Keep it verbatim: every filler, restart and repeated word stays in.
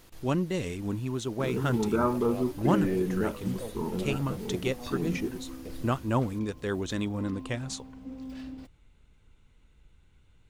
One day, when he was away hunting, one of the Draken came up to get provisions, not knowing that there was anyone in the castle.